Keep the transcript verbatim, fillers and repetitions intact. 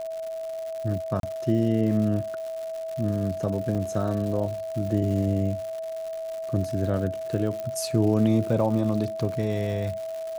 Infatti, mhmm, mhmm, stavo pensando di considerare tutte le opzioni, però mi hanno detto che